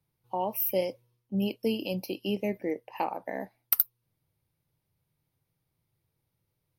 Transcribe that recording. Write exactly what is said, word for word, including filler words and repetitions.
All fit neatly into either group, however.